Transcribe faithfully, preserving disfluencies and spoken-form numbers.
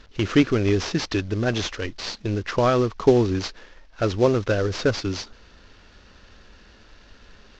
He frequently assisted the magistrates in the trial of causes as one of their assessors.